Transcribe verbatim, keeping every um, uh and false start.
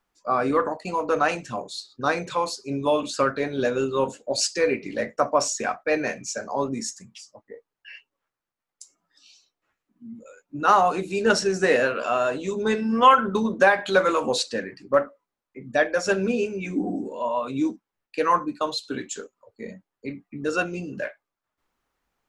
uh, you are talking of the ninth house. Ninth house involves certain levels of austerity like tapasya, penance and all these things. Okay. Now, if Venus is there, uh, you may not do that level of austerity, but that doesn't mean you uh, you cannot become spiritual. Okay, it, it doesn't mean that.